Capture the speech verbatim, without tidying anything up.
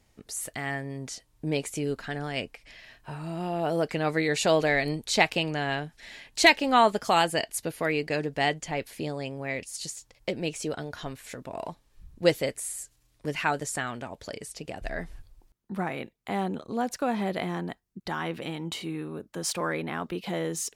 and makes you kind of like, oh, looking over your shoulder and checking the, checking all the closets before you go to bed type feeling, where it's just, it makes you uncomfortable with its, with how the sound all plays together. Right. And let's go ahead and dive into the story now, because